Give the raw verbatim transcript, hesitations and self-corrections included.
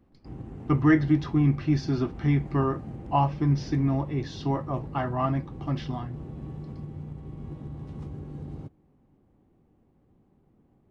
The breaks between pieces of paper often signal a sort of ironic punchline.